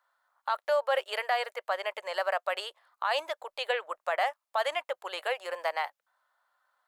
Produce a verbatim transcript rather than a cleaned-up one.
October இரண்டாயிரத்தி பதினெட்டு நிலவரப்படி ஐந்து குட்டிகள் உட்பட பதினெட்டு புலிகள் இருந்தன.